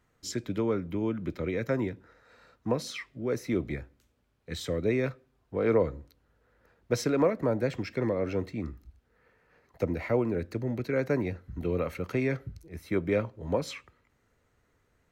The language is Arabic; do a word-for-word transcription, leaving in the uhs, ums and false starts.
الست دول دول بطريقة تانية: مصر وأثيوبيا، السعودية وإيران. بس الإمارات ما عندهاش مشكلة مع الأرجنتين. طب نحاول نرتبهم بطريقة تانية: دول أفريقية، إثيوبيا ومصر،